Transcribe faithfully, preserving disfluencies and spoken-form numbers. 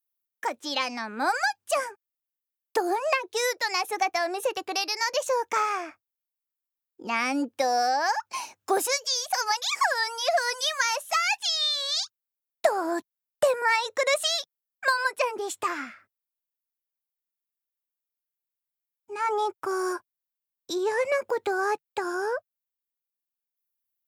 こちらのももちゃん、どんなキュートな姿を見せてくれるのでしょうか。なんとご主人様にふにふにマッサージ、とっても愛くるしいももちゃんでした。何か嫌なことあった？